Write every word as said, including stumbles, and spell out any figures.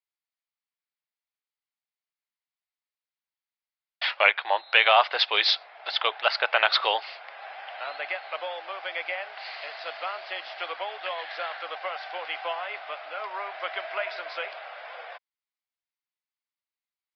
Right, come on, big half this, boys. Let's go, let's get the next goal. And they get the ball moving again. It's advantage to the Bulldogs after the first forty-five, but no room for complacency.